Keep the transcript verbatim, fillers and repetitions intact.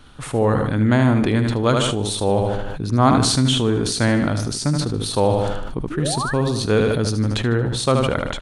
For in man, the intellectual soul is not essentially the same as the sensitive soul, but presupposes it as a material subject.